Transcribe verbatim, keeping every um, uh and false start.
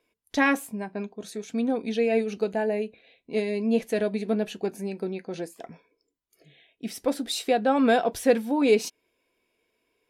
czas na ten kurs już minął i że ja już go dalej nie chcę robić, bo na przykład z niego nie korzystam. I w sposób świadomy obserwuję